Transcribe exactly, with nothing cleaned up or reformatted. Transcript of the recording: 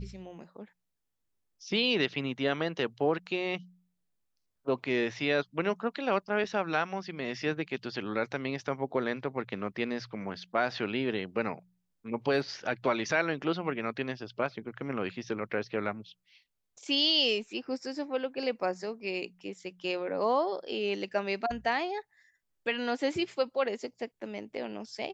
muchísimo mejor. Sí, definitivamente, porque lo que decías, bueno, creo que la otra vez hablamos y me decías de que tu celular también está un poco lento porque no tienes como espacio libre. Bueno, no puedes actualizarlo incluso porque no tienes espacio. Creo que me lo dijiste la otra vez que hablamos. Sí, sí, justo eso fue lo que le pasó, que, que se quebró y le cambié pantalla, pero no sé si fue por eso exactamente o no sé.